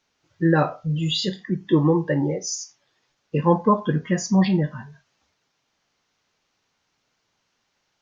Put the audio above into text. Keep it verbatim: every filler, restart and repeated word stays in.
la du Circuito Montañés et remporte le classement général.